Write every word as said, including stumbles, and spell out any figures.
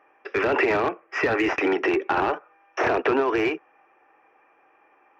vingt et un, service limité à Saint-Honoré,